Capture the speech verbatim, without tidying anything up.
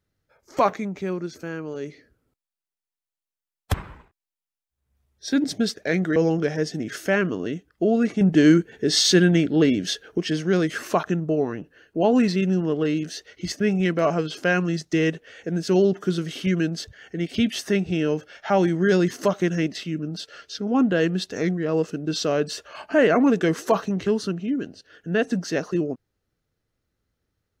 fucking killed his family. Since Mister Angry no longer has any family, all he can do is sit and eat leaves, which is really fucking boring. While he's eating the leaves, he's thinking about how his family's dead, and it's all because of humans, and he keeps thinking of how he really fucking hates humans. So one day, Mister Angry Elephant decides, hey, I'm gonna go fucking kill some humans, and that's exactly what